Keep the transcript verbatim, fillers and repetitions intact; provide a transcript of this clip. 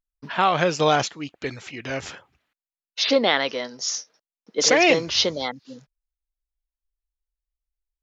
How has the last week been for you, Dev? Shenanigans. It Same. has been shenanigans.